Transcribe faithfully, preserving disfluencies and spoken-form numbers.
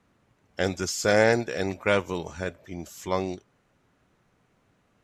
And the sand and gravel had been flung